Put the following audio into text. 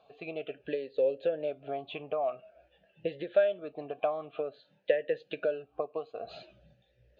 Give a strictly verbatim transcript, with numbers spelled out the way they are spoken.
designated place, also named mentioned on, is defined within the town for statistical purposes.